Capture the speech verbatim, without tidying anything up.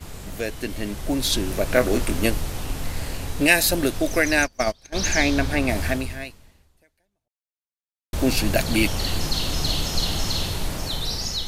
về tình hình quân sự và trao đổi tù nhân. Nga xâm lược Ukraine vào tháng hai năm hai nghìn không trăm hai mươi hai. Quân sự đặc biệt